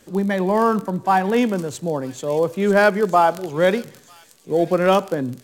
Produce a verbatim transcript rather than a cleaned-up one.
We may learn from Philemon this morning. So if you have your Bibles ready, we'll open it up and